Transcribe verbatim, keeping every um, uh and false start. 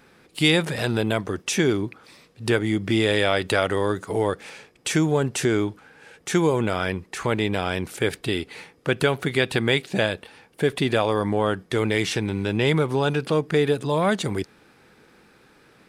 Give and the number two, W B A I dot org, or two one two, two oh nine, two nine five oh. But don't forget to make that fifty dollars or more donation in the name of Leonard Lopate at large, and we